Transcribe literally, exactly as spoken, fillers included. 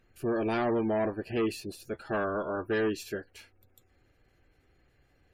for allowable modifications to the car are very strict.